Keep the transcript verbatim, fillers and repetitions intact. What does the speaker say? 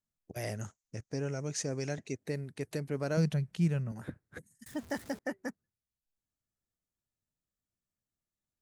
Bueno, espero la próxima pelar que estén, que estén preparados y tranquilos nomás.